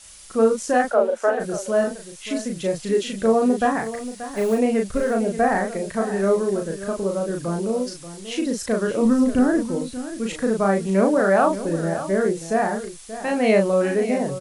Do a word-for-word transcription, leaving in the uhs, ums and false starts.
clothes sack on the front of the sled, she suggested it should go on the back. And when they had put it on the back and covered it over with a couple of other bundles, she discovered overlooked articles, which could abide nowhere else but in that very sack, and they unloaded again.